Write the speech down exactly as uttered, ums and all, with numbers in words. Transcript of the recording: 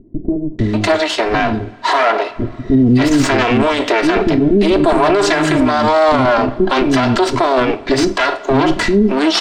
Regional, órale, esto suena muy interesante. Y pues bueno, se han firmado contratos con Stackwork, Wish